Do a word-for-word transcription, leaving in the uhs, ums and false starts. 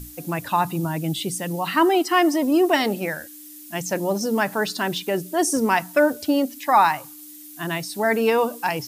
like my coffee mug. And she said, well, how many times have you been here? I said, well, this is my first time. She goes, this is my thirteenth try. And I swear to you, I